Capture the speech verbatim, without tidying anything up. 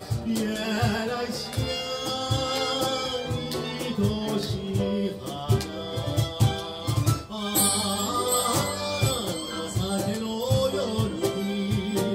原来想你都是花